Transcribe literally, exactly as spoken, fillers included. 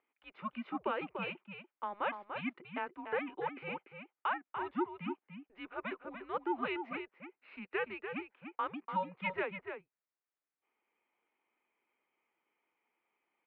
কিছু কিছু বাইকে আমার স্পিড এতটাই ওঠে আর প্রযুক্তি যেভাবে উন্নত হয়েছে সেটা দেখে আমি চমকে যাই।